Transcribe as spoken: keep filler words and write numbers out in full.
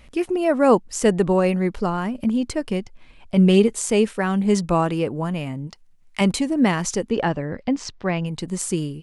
"Give me a rope," said the boy in reply, and he took it and made it safe round his body at one end, and to the mast at the other, and sprang into the sea.